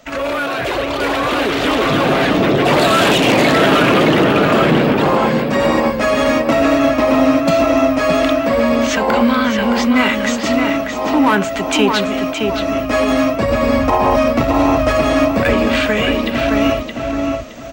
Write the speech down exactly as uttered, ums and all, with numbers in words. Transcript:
So come on, who's next? Who wants to teach me? Teach me.